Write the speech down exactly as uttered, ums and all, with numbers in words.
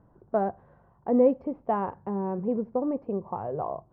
but I noticed that um, he was vomiting quite a lot.